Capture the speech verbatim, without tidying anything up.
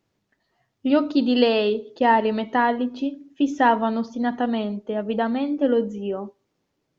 Gli occhi di lei, chiari e metallici, fissavano ostinatamente, avidamente lo zio.